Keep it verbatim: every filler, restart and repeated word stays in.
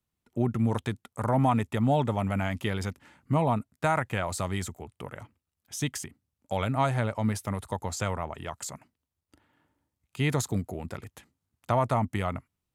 udmurtit, romanit ja moldovan venäjänkieliset, me ollaan tärkeä osa viisukulttuuria. Siksi olen aiheelle omistanut koko seuraavan jakson. Kiitos kun kuuntelit. Tavataan pian